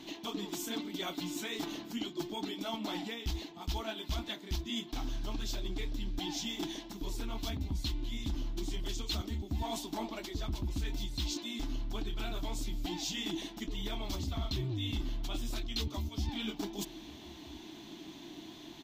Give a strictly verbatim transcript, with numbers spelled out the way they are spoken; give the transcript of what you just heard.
Eu desde sempre avisei, filho do pobre não maiei. Agora levante e acredita, não deixa ninguém te impingir que você não vai conseguir. Os invejosos amigos falsos vão praguejar pra você desistir. Boi de branda vão se fingir que te amam, mas estão a mentir. Mas isso aqui nunca foi estilo porque